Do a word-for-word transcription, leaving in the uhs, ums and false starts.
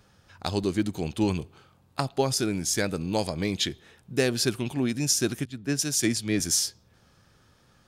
A rodovia do Contorno, após ser iniciada novamente, deve ser concluída em cerca de dezesseis meses.